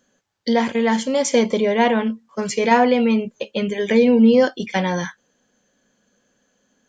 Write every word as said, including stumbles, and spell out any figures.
Las relaciones se deterioraron considerablemente entre el Reino Unido y Canadá.